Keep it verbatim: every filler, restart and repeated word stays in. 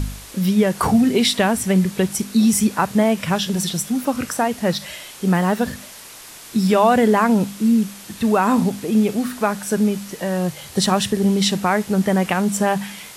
Wie cool ist das, wenn du plötzlich easy abnehmen kannst? Und das ist, was du vorher gesagt hast. Ich meine einfach, jahrelang, ich, du auch, irgendwie aufgewachsen mit äh, der Schauspielerin Mischa Barton und diesen ganzen